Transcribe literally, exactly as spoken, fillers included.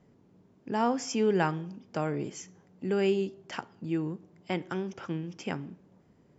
Lau Siew Lang Doris Lui Tuck Yew and Ang Peng Tiam